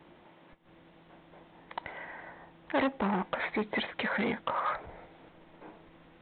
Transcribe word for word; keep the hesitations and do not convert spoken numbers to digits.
Рыбалка в питерских реках.